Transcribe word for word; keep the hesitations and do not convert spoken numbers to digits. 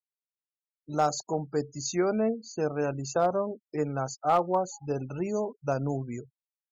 Las competiciones se realizaron en las aguas del río Danubio.